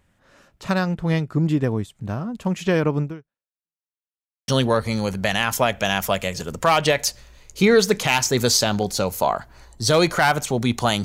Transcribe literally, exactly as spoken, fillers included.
차량 통행 금지되고 있습니다. 청취자 여러분들. Originally working with Ben Affleck. Ben Affleck exited the project. Here's the cast they've assembled so far. Zoe Kravitz will be playing